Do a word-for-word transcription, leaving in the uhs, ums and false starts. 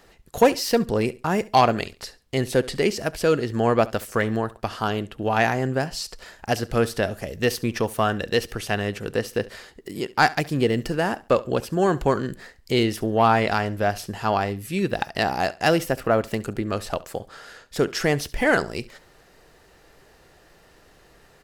Quite simply, I automate. And so today's episode is more about the framework behind why I invest, as opposed to, okay, this mutual fund, this percentage, or this, this. I, I can get into that, but what's more important is why I invest and how I view that. I, at least that's what I would think would be most helpful. So transparently,